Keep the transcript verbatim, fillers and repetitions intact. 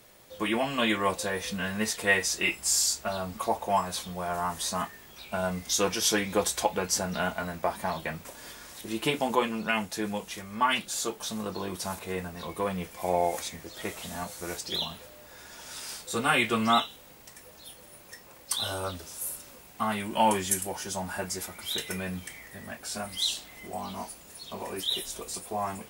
But you want to know your rotation, and in this case it's um, clockwise from where I'm sat. Um, so just so you can go to top dead centre and then back out again. If you keep on going around too much, you might suck some of the blue tack in and it will go in your ports and you'll be picking out for the rest of your life. So now you've done that, um, I always use washers on heads if I can fit them in. It makes sense. Why not? I've got these kits to supply which